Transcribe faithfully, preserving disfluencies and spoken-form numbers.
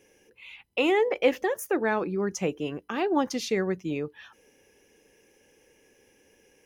And if that's the route you're taking, I want to share with you